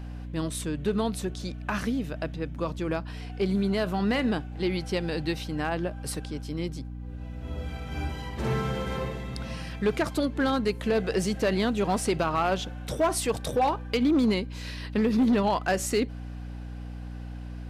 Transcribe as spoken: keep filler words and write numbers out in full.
Mais on se demande ce qui arrive à Pep Guardiola, éliminé avant même les huitièmes de finale, ce qui est inédit. Le carton plein des clubs italiens durant ces barrages, trois sur trois éliminés. Le Milan A C